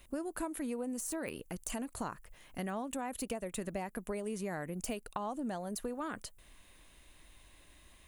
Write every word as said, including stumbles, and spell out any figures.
We will come for you in the Surrey at ten o'clock and all drive together to the back of Braley's yard and take all the melons we want.